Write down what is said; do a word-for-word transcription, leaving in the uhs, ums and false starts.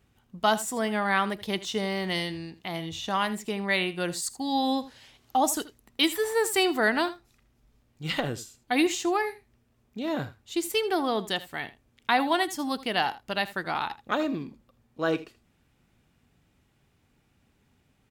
bustling around the kitchen, and, and Sean's getting ready to go to school. Also, is this the same Verna? Yes. Are you sure? Yeah. She seemed a little different. I wanted to look it up, but I forgot. I'm, like...